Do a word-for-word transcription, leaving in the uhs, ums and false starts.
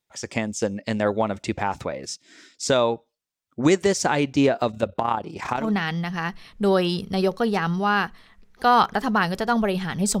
intoxicants and, and they're one of two pathways. So with this idea of the body, how do เท่านั้นนะคะโดยนายกก็ย้ำว่าก็รัฐบาลก็จะต้องบริหารให้ส